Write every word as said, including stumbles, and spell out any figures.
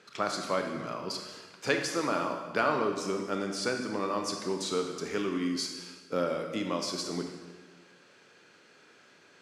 classified emails, takes them out, downloads them, and then sends them on an unsecured server to Hillary's uh, email system with